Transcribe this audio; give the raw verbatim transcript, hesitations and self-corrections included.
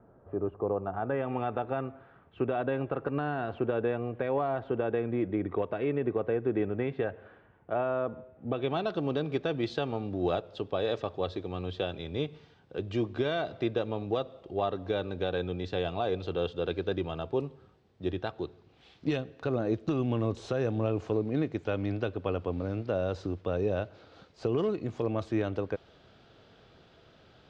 virus corona. Ada yang mengatakan sudah ada yang terkena, sudah ada yang tewas, sudah ada yang di, di, di kota ini, di kota itu, di Indonesia. Uh, bagaimana kemudian kita bisa membuat supaya evakuasi kemanusiaan ini juga tidak membuat warga negara Indonesia yang lain, saudara-saudara kita dimanapun, jadi takut? Ya, karena itu menurut saya melalui forum ini kita minta kepada pemerintah supaya seluruh informasi yang terkait